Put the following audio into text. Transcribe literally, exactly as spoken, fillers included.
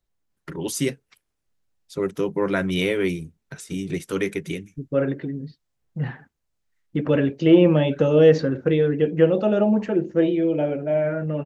Rusia, sobre todo por la nieve y así la historia que tiene. Y por el clima. Y por el clima y todo eso, el frío. Yo, yo no tolero mucho el frío, la verdad, no,